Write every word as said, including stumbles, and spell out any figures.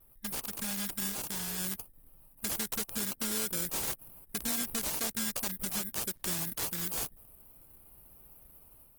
As the times move by, as we begin to notice, even his sudden comprehensive glances.